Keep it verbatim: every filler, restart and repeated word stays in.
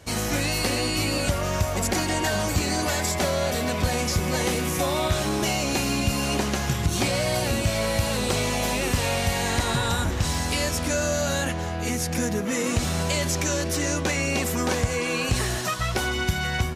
It's good to know you have stood in the place of blame for me. Yeah, yeah, yeah. It's good, it's good to be, it's good to be free.